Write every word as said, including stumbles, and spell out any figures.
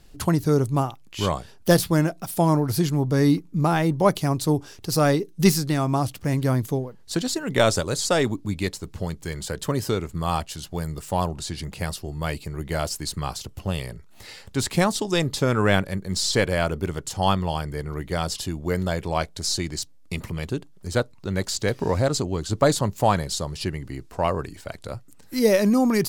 twenty-third of March. Right. That's when a final decision will be made by council to say this is now a master plan going forward. So just in regards to that, let's say we get to the point then, so twenty-third of March is when the final decision council will make in regards to this master plan. Does council then turn around and, and set out a bit of a timeline then in regards to when they'd like to see this implemented? Is that the next step, or how does it work? Is it based on finance? So I'm assuming it'd be a priority factor. Yeah, and normally it's